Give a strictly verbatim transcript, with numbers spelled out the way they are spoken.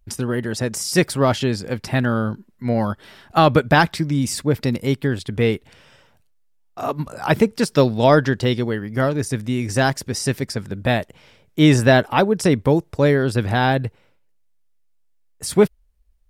the Raiders had six rushes of ten or more. Uh, but back to the Swift and Akers debate. Um, I think just the larger takeaway, regardless of the exact specifics of the bet, is that I would say both players have had Swift